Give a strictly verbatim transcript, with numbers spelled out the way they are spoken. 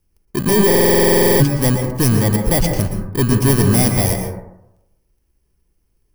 The thing that obsessed him would be driven mad by it.